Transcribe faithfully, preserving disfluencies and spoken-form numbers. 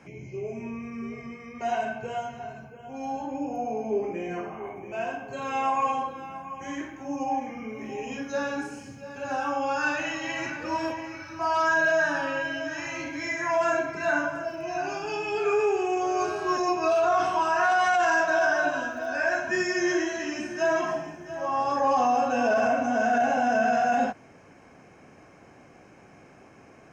ثم تذكروا نعمة ربكم إذا استويتم عليه وتقولوا سبحان الذي سخر لنا